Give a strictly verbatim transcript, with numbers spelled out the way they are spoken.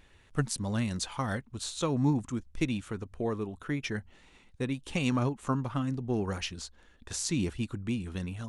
Prince Milan's heart was so moved with pity for the poor little creature that he came out from behind the bulrushes to see if he could be of any help.